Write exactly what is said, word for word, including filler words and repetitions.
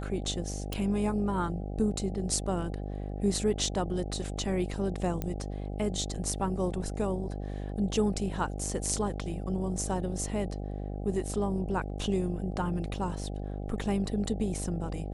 creatures came a young man, booted and spurred, whose rich doublet of cherry-coloured velvet, edged and spangled with gold, and jaunty hat set slightly on one side of his head, with its long black plume and diamond clasp, proclaimed him to be somebody.